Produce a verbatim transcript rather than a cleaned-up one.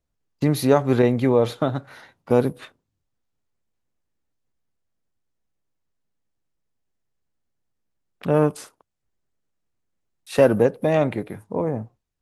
Simsiyah bir rengi var. Garip. Evet. Şerbet meyan kökü. O ya.